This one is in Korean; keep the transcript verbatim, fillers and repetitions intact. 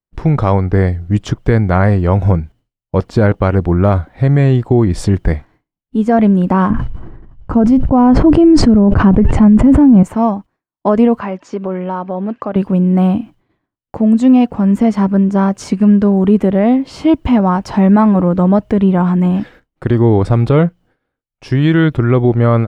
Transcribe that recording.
풍 가운데 위축된 나의 영혼, 어찌할 바를 몰라 헤매이고 있을 때. 이 절입니다. 거짓과 속임수로 가득 찬 세상에서 어디로 갈지 몰라 머뭇거리고 있네. 공중의 권세 잡은 자 지금도 우리들을 실패와 절망으로 넘어뜨리려 하네. 그리고 삼 절. 주위를 둘러보면